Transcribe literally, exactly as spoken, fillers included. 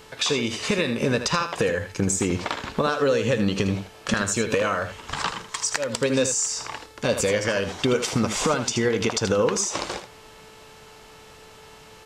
actually hidden in the top there, you can see. Well, not really hidden, you can kind of see what they are. Just gotta bring this, that's it, I guess I gotta do it from the front here to get to those.